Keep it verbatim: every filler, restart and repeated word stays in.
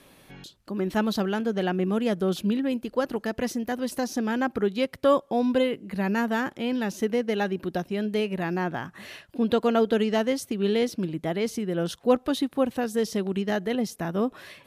Comenzamos hablando de la Memoria dos mil veinticuatro que ha presentado esta semana Proyecto Hombre Granada en la sede de la Diputación de Granada. Junto con autoridades civiles, militares y de los cuerpos y fuerzas de seguridad del Estado,